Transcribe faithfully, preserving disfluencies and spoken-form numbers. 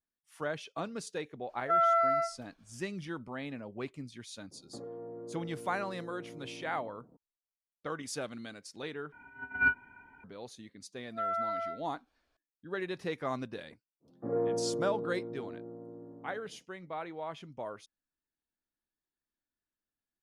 fresh, unmistakable Irish Spring scent zings your brain and awakens your senses. So when you finally emerge from the shower, thirty-seven minutes later, Bill, so you can stay in there as long as you want, you're ready to take on the day. And smell great doing it. Irish Spring Body Wash and Bar